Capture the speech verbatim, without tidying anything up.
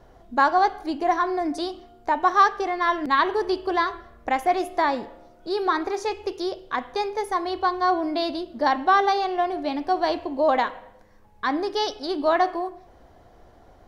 భగవత్ విగ్రహం నుంచి తపహ కిరణాలు నాలుగు దిక్కులా ప్రసరిస్తాయి. ఈ మంత్రశక్తికి అత్యంత సమీపంగా ఉండేది గర్భాలయంలోని వెనుక వైపు గోడ. అందుకే ఈ గోడకు